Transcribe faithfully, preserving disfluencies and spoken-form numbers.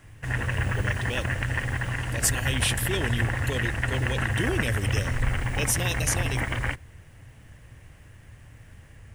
Go back to bed. That's not how you should feel when you go to go to what you're doing every day. That's not that's not even